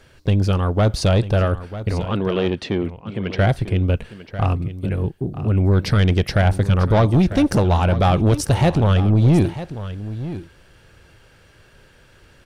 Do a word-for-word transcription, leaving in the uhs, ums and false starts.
things on our website that are, you know, unrelated to human trafficking, but, um, you know, when we're trying to get traffic on our blog, we think a lot about what's the headline we use.